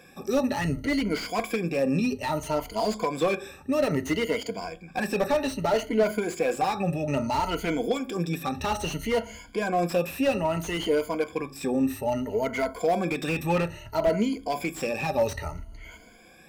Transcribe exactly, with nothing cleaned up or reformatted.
Irgendeinen billigen Schrottfilm, der nie ernsthaft rauskommen soll, nur damit sie die Rechte behalten. Eines der bekanntesten Beispiele dafür ist der sagenumwogene Marvel-Film rund um die Fantastischen Vier, der neunzehnhundertvierundneunzig äh, von der Produktion von Roger Corman gedreht wurde, aber nie offiziell herauskam.